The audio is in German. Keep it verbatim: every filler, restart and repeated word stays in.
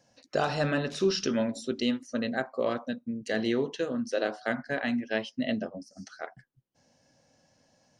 Daher meine Zustimmung zu dem von den Abgeordneten Galeote und Salafranca eingereichten Änderungsantrag.